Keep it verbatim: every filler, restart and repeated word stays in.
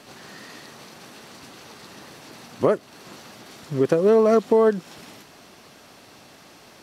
But with that little outboard,